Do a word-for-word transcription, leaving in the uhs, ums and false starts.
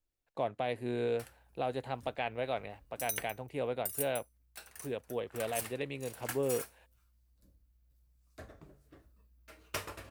ก่อนไปคือเราจะทำประกันไว้ก่อนไงประกันการท่องเที่ยวไว้ก่อนเพื่อเผื่อป่วยเผื่ออะไรมันจะได้มีเงิน cover